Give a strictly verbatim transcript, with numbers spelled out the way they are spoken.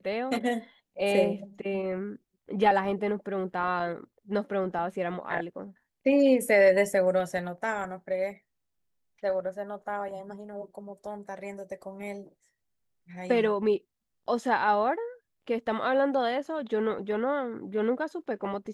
Teo. Sí. Este, ya la gente nos preguntaba, nos preguntaba si éramos algo. Sí, se, de seguro se notaba, no fregué. Seguro se notaba, ya imagino vos como tonta riéndote con él. Ay, Pero mi, o sea, ahora que estamos hablando de eso, yo no, yo no, yo nunca supe cómo te,